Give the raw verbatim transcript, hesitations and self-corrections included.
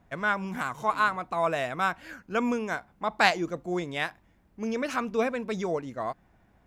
มากมึงหาข้ออ้างมาตอแหลมากแล้วมึงอ่ะมาแปะอยู่กับกูอย่างเงี้ยมึงยังไม่ทำตัวให้เป็นประโยชน์อีกเหรอ